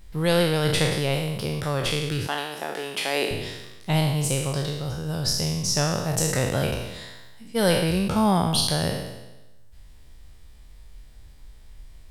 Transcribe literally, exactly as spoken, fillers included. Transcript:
really, really tricky, I think, in poetry to be funny without being trite. And he's able to do both of those things. So that's a good, like, I feel like reading poems, but